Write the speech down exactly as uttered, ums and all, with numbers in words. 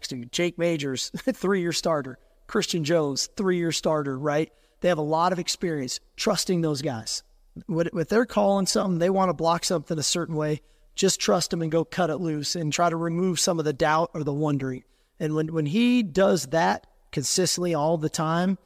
Jake Majors, three-year starter. Christian Jones, three-year starter, right? They have a lot of experience. Trusting those guys. If they're calling something, they want to block something a certain way, just trust them and go cut it loose and try to remove some of the doubt or the wondering. And when, when he does that consistently all the time,